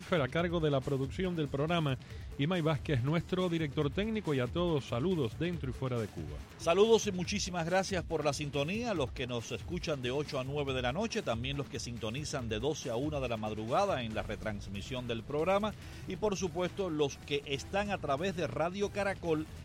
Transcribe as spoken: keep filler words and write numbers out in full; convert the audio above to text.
a cargo de la producción del programa, Imai Vázquez, nuestro director técnico, y a todos saludos dentro y fuera de Cuba. Saludos y muchísimas gracias por la sintonía, los que nos escuchan de ocho a nueve de la noche, también los que sintonizan de doce a una de la madrugada en la retransmisión del programa, y por supuesto los que están a través de Radio Caracol